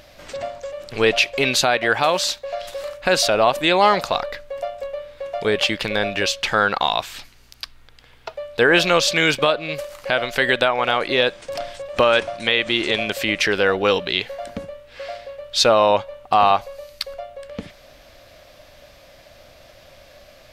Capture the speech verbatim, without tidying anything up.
which inside your house has set off the alarm clock, which you can then just turn off. There is no snooze button, haven't figured that one out yet, but maybe in the future there will be. So, uh,